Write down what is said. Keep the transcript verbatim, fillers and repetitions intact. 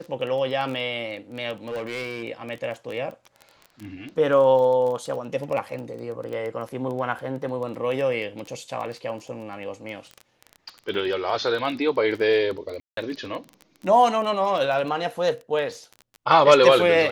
porque luego ya me, me, me volví a meter a estudiar. Uh-huh. Pero si aguanté fue por la gente, tío, porque conocí muy buena gente, muy buen rollo y muchos chavales que aún son amigos míos. Pero ¿y hablabas alemán, tío, para ir de... porque Alemania has dicho, ¿no? No, no, no, no, la Alemania fue después. Ah, vale, este vale. Fue,